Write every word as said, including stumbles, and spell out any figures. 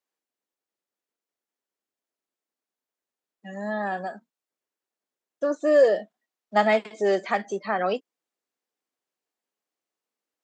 啊，那是不是男孩子弹吉他容易